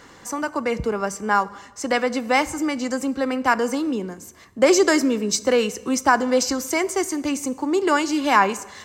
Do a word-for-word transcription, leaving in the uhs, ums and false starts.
A ação da cobertura vacinal se deve a diversas medidas implementadas em Minas. Desde dois mil e vinte e três, o Estado investiu cento e sessenta e cinco milhões de reais